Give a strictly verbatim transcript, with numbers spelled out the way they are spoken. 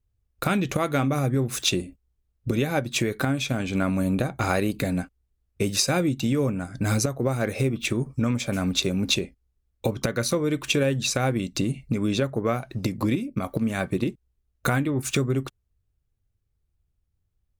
Kandi twagamba aha by'obufuki buri aha bicweka nshanju na mwenda ahari igana. Egi sabiiti yoona nihaza kuba hariho ebicu n'omushana mukye mukye. Obutagasi oburi kukiraho egi sabiiti nibwija kuba diguri makumi abiri kandi obufuki oburi